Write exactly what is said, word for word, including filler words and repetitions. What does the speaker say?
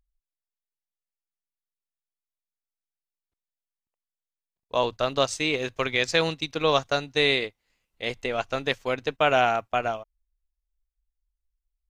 Wow, tanto así, es porque ese es un título bastante, este, bastante fuerte para, para